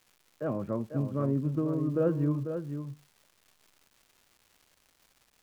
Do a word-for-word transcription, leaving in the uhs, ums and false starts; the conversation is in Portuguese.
É, eu jogo com os amigos do, do Brasil, do Brasil.